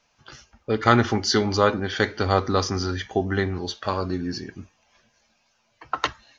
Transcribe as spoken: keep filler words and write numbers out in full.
Weil keine Funktion Seiteneffekte hat, lassen sie sich problemlos parallelisieren.